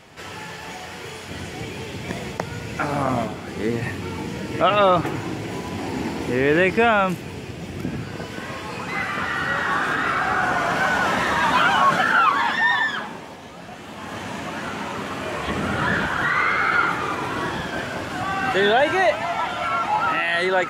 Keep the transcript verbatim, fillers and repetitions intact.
Oh, yeah. Uh-oh. Here they come. Do you like it? Yeah, you like